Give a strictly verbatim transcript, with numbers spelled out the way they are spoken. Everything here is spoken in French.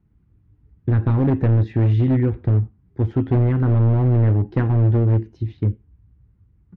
La parole est à Monsieur Gilles Lurton, pour soutenir l'amendement numéro quarante-deux rectifié.